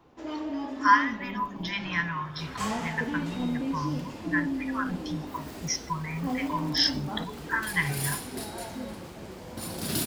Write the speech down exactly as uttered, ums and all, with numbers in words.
Albero genealogico della famiglia Pomo dal più antico esponente conosciuto, Andrea.